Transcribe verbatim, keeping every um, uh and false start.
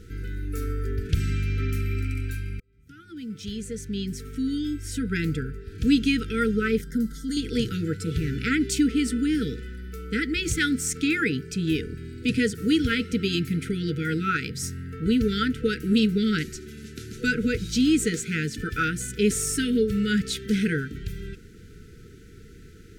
Following Jesus means full surrender. We give our life completely over to Him and to His will. That may sound scary to you because we like to be in control of our lives. We want what we want. But what Jesus has for us is so much better.